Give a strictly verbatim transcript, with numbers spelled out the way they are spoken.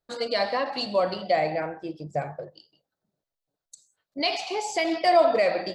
उसने क्या कहा, प्री बॉडी डायग्राम की एक एग्जांपल दी। नेक्स्ट है सेंटर ऑफ ग्रेविटी